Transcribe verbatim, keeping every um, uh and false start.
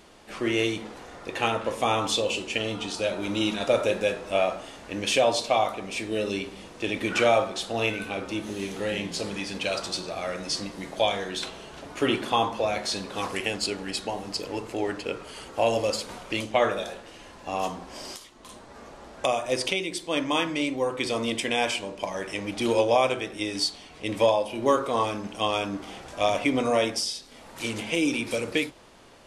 create the kind of profound social changes that we need. And I thought that, that uh, in Michelle's talk, I mean, she really did a good job of explaining how deeply ingrained some of these injustices are, and this requires a pretty complex and comprehensive response. I look forward to all of us being part of that. Um, uh, as Kate explained, my main work is on the international part, and we do a lot of it is involved. We work on, on uh, human rights in Haiti, but a big